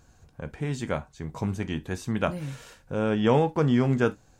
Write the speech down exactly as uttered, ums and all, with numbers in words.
페이지가 지금 검색이 됐습니다. 네. 어, 영어권 이용자